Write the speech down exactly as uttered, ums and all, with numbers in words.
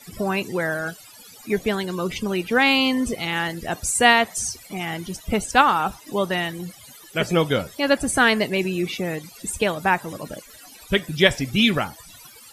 point where you're feeling emotionally drained and upset and just pissed off, well then... That's no good. Yeah, that's a sign that maybe you should scale it back a little bit. Take the Jesse D route.